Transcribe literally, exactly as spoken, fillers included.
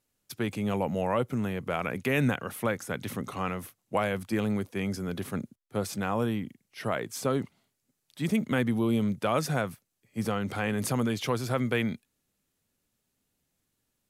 speaking a lot more openly about it. Again, that reflects that different kind of way of dealing with things and the different personality traits. So do you think maybe William does have his own pain and some of these choices haven't been